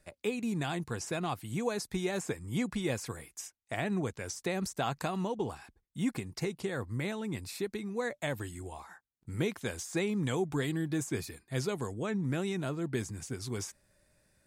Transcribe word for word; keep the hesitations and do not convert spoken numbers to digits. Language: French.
at eighty-nine percent off U S P S and U P S rates. And with the Stamps dot com mobile app, you can take care of mailing and shipping wherever you are. Make the same no-brainer decision as over one million other businesses with